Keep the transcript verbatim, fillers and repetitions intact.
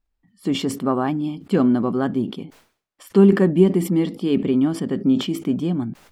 Существование темного владыки. Столько бед и смертей принес этот нечистый демон,